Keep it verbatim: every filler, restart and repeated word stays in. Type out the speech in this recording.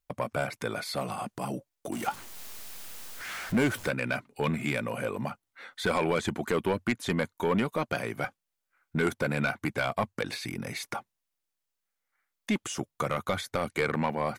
tapa päästellä salaa paukkuja. Nyhtänenä on hieno helma. Se haluaisi pukeutua pitsimekkoon joka päivä. Nyhtänenä pitää appelsiineista. Tipsukka rakastaa kermavaahtoa